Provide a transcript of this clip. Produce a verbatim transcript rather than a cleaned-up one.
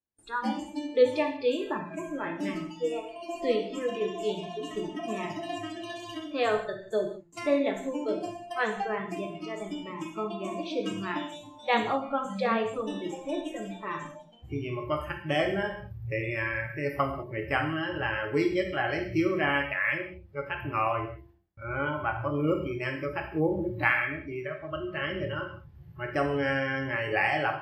Trống được trang trí bằng các loại màn che tùy theo điều kiện của chủ nhà. Theo tập tục, đây là khu vực hoàn toàn dành cho đàn bà con gái sinh hoạt, đàn ông con trai không được phép xâm phạm. Khi gì mà có khách đến á, thì à, cái phong tục ngày Chăm á, là quý nhất là lấy chiếu ra trải cho khách ngồi, à, và có nước gì đem cho khách uống, nước trà, nước gì đó, có bánh trái gì đó. Mà trong à, ngày lễ lộc